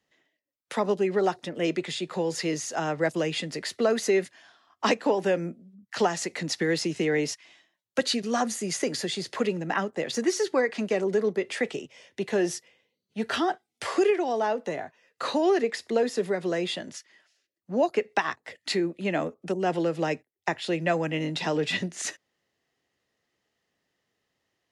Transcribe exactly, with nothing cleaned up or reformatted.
probably reluctantly because she calls his uh, revelations explosive. I call them classic conspiracy theories. But she loves these things, so she's putting them out there. So this is where it can get a little bit tricky because you can't put it all out there, call it explosive revelations, walk it back to, you know, the level of like actually no one in intelligence